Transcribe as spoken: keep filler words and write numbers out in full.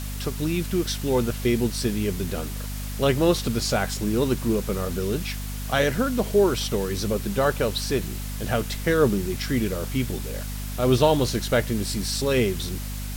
took leave to explore the fabled city of the Dunmer. Like most of the Saxhleel that grew up in our village, I had heard the horror stories about the Dark Elf city and how terribly they treated our people there. I was almost expecting to see slaves and